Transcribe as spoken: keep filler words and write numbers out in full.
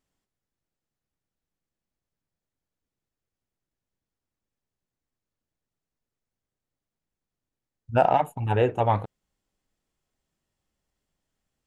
لا عارف انا ليه طبعا.